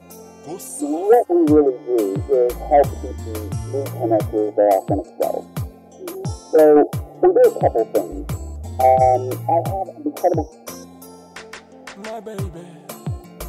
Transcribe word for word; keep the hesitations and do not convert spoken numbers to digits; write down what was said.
What we really do is help people reconnect with their authentic self. So we do a couple things. Um, I have an incredible... My baby.